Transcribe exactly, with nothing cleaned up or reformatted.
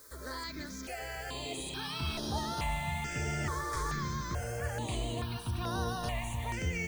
Like a sky.